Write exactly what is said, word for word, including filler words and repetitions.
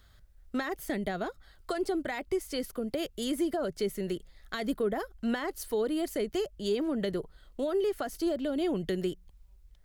Maths అంటావా, కొంచెం practice చేసుకుంటే ఈజీగా వచ్చేసింది. అది కూడా మ్యాథ్స్ ఫోర్ ఇయర్స్ అయితే ఏం ఉండదు, ఓన్లీ ఫస్ట్ ఇయర్లోనే ఉంటుంది.